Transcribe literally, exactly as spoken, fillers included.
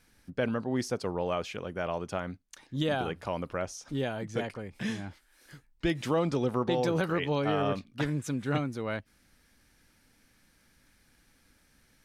Ben, remember we used to have to roll out shit like that all the time? Yeah. We'd be, like, calling the press. Yeah, exactly. Like, yeah. Big drone deliverable. Big deliverable. You're um, giving some drones away.